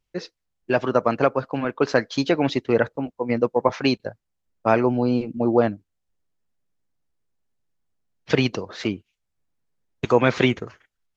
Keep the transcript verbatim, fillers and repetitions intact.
La fruta pan te la puedes comer con salchicha como si estuvieras como comiendo papa frita. Es algo muy, muy bueno. Frito, sí. Se come frito.